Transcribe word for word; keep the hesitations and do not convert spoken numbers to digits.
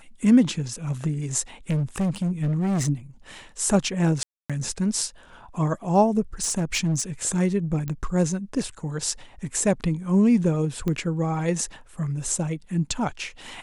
images of these in thinking and reasoning, such as, for instance, are all the perceptions excited by the present discourse, excepting only those which arise from the sight and touch,